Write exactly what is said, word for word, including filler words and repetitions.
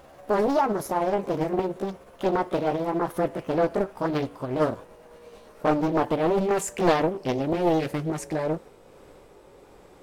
Podíamos saber anteriormente qué material era más fuerte que el otro con el color. Cuando el material es más claro, el M D F es más claro,